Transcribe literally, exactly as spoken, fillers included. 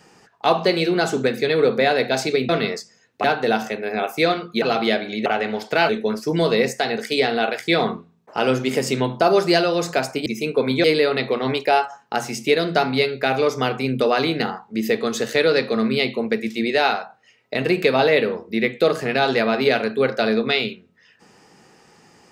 Ha obtenido una subvención europea de casi veinte millones para de la generación y la viabilidad para demostrar el consumo de esta energía en la región. A los vigésimo octavos diálogos Castilla veinticinco millones y León Económica asistieron también Carlos Martín Tobalina, viceconsejero de Economía y Competitividad, Enrique Valero, director general de Abadía Retuerta Le Domain,